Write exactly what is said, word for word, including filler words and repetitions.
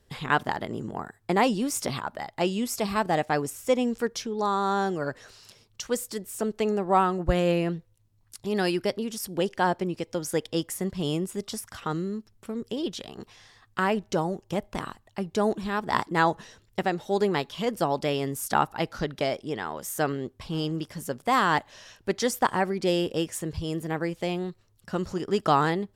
have that anymore. And I used to have that. I used to have that if I was sitting for too long or twisted something the wrong way. You know, you get you just wake up and you get those like aches and pains that just come from aging. I don't get that. I don't have that. Now, if I'm holding my kids all day and stuff, I could get, you know, some pain because of that. But just the everyday aches and pains and everything, completely gone.